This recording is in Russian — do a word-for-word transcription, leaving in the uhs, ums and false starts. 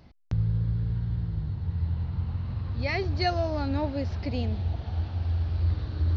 Я сделала новый скрин.